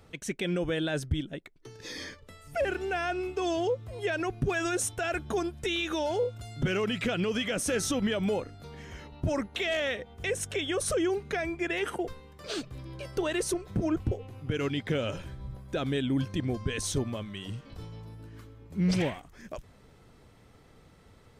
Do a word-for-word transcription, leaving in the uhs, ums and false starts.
Mexican novelas be like, Fernando, ya no puedo estar contigo. Verónica, no digas eso, mi amor. ¿Por qué? Es que yo soy un cangrejo y tú eres un pulpo. Verónica, dame el último beso, mami. ¡Mua!